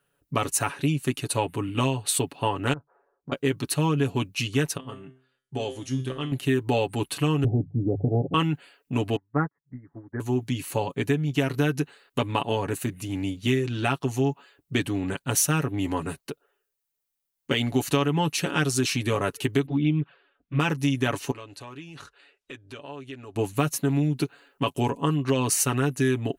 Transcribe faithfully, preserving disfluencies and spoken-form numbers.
بر تحریف کتاب الله سبحانه و ابطال حجیت آن، با وجود آن که با بطلان حجیت قرآن نبوت بیهوده و بیفائده می گردد و معارف دینیه لغو و بدون اثر می ماند. و این گفتار ما چه ارزشی دارد که بگوییم مردی در فلان تاریخ ادعای نبوت نمود و قرآن را سند